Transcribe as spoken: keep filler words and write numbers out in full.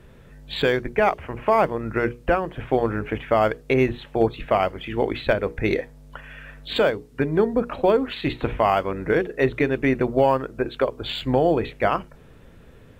So the gap from five hundred down to four hundred fifty-five is forty-five, which is what we set up here. So the number closest to five hundred is going to be the one that's got the smallest gap,